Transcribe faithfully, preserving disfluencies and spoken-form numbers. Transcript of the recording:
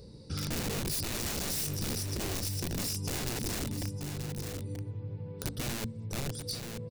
который также